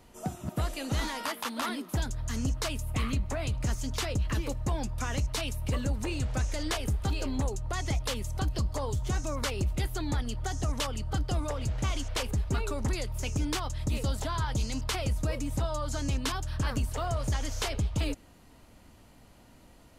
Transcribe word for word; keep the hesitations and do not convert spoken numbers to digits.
Fuck him, then I get some money. I need tongue, I need face, I need brain, concentrate. Apple phone, product case, killer weed, rock a lace. Fuck the mode, buy the ace, fuck the goals, drive a rave. Get some money, fuck the rollie, fuck the rollie, patty face. My career taking off, these hoes jogging in pace. Where these hoes on their mouth, are these hoes out of shape? Hey.